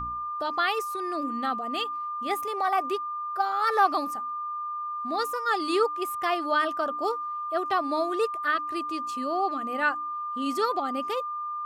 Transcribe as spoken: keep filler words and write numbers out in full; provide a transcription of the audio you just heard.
तपाईँ सुन्नुहुन्न भने यसले मलाई दिक्क लगाउँछ। मसँग ल्युक स्काइवाल्करको एउटा मौलिक आकृति थियो भनेर हिजो भनेकै।